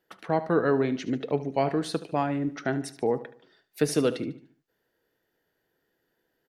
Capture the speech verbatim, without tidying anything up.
proper arrangement of water supply and transport facility.